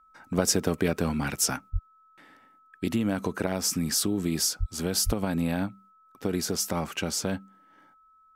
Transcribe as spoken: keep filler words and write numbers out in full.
dvadsiateho piateho marca. Vidíme ako krásny súvis zvestovania, ktorý sa stal v čase,